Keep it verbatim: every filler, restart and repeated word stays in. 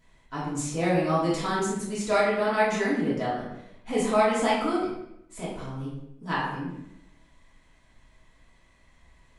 I've been staring all the time since we started on our journey, Adela. As hard as I could, said Polly, laughing.